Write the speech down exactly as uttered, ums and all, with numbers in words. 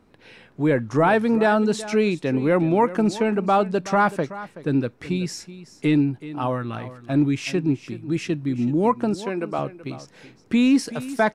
We are driving down the street and we are more concerned about the traffic than the peace in our life. And we shouldn't be. We should be more concerned about peace. Peace affects